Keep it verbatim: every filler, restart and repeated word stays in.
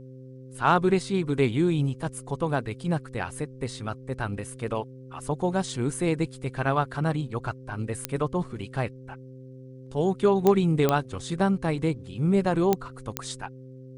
サーブレシーブで優位に立つことができなくて焦ってしまってたんですけど、あそこが修正できてからはかなり良かったんですけどと振り返った。東京五輪では女子団体で銀メダルを獲得した。